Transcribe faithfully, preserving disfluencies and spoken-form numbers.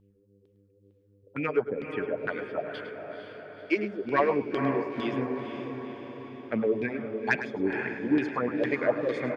Another thing, too, that kind of sucks. Is Ronald Acuna's season amazing? Absolutely. He was playing, I think, our first time